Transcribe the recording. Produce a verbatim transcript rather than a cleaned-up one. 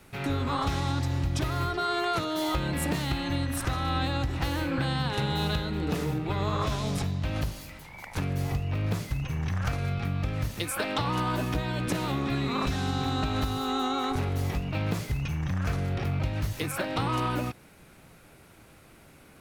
It's the art of pareidolia. It's the art of